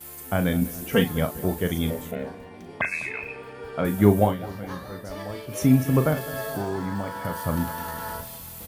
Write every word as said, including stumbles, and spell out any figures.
and then trading up or getting into uh, your wine training program might have seen some of that, or you might have some